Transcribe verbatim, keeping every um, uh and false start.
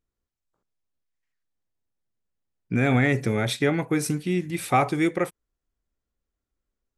Não, é, então, acho que é uma coisa assim que de fato veio para